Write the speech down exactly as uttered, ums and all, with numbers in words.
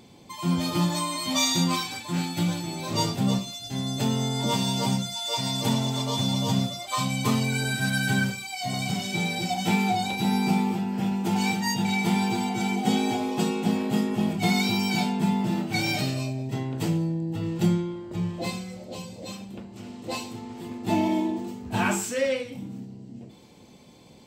I say